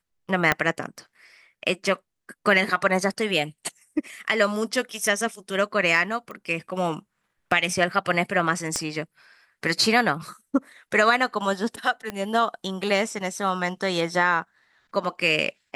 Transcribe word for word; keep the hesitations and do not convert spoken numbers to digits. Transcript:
No me da para tanto. Eh, yo con el japonés ya estoy bien. A lo mucho quizás a futuro coreano, porque es como parecido al japonés, pero más sencillo. Pero chino no. Pero bueno, como yo estaba aprendiendo inglés en ese momento y ella como que